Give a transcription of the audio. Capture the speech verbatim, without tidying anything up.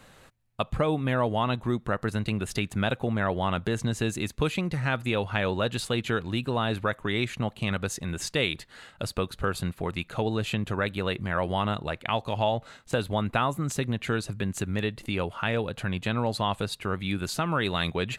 A pro-marijuana group representing the state's medical marijuana businesses is pushing to have the Ohio legislature legalize recreational cannabis in the state. A spokesperson for the Coalition to Regulate Marijuana Like Alcohol says one thousand signatures have been submitted to the Ohio Attorney General's office to review the summary language,